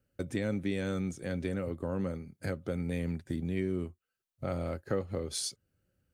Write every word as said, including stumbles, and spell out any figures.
Dan Viens and Dana O'Gorman have been named the new uh, co-hosts